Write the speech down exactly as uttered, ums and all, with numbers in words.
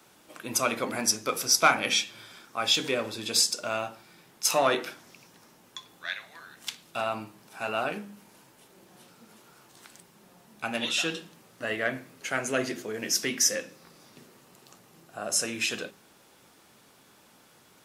entirely comprehensive, but for Spanish I should be able to just uh, type write a word. Um, hello, and then it should, there you go, translate it for you, and it speaks it. Uh, so you should